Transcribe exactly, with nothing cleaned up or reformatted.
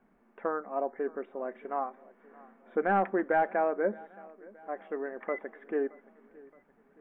turn auto paper selection off. So now if we back out of this, actually we're going to press escape.